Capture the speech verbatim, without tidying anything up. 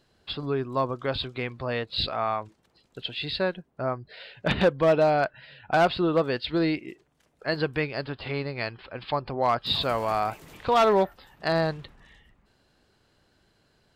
absolutely love aggressive gameplay. It's um, that's what she said. Um, but uh, I absolutely love it. It's really it ends up being entertaining and and fun to watch. So uh, Collateral and.